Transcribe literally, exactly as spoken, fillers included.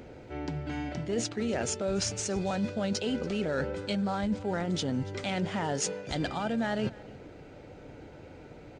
This Prius boasts a one point eight liter inline-four engine, and has an automatic